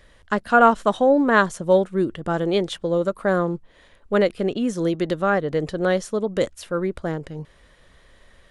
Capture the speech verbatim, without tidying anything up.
I cut off the whole mass of old root about an inch below the crown, when it can easily be divided into nice little bits for replanting.